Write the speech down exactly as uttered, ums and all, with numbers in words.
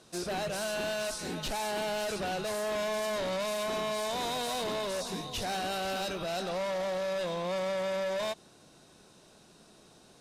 کربلا کربلا